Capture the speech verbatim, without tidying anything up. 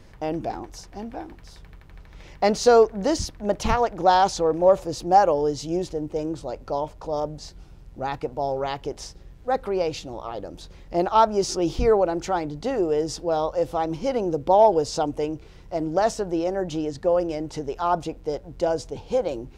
and bounce and bounce. And so this metallic glass or amorphous metal is used in things like golf clubs, racquetball rackets, recreational items. And obviously here what I'm trying to do is, well, if I'm hitting the ball with something and less of the energy is going into the object that does the hitting